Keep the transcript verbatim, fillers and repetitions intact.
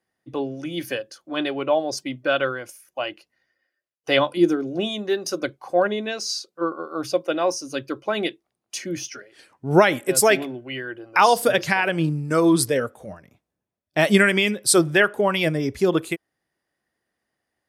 believe it, when it would almost be better if like they either leaned into the corniness or, or, or something else. It's like they're playing it too straight. Right. It's like a little weird. In this, Alpha in this Academy story. knows they're corny. Uh, you know what I mean? So they're corny and they appeal to kids.